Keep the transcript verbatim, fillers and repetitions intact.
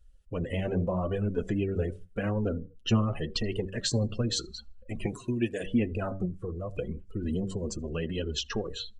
When Anne and Bob entered the theater, they found that John had taken excellent places and concluded that he had got them for nothing through the influence of the lady of his choice.